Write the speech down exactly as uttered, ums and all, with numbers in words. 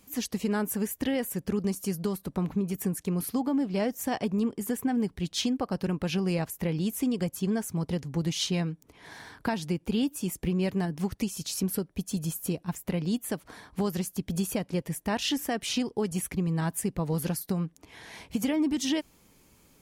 что финансовый стресс и трудности с доступом к медицинским услугам являются одним из основных причин, по которым пожилые австралийцы негативно смотрят в будущее. Каждый третий из примерно две тысячи семьсот пятидесяти австралийцев в возрасте пятьдесят лет и старше сообщил о дискриминации по возрасту. Федеральный бюджет